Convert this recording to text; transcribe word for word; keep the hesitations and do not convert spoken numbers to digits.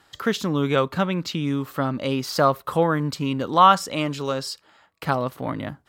Christian Lugo coming to you from a self-quarantined Los Angeles, California.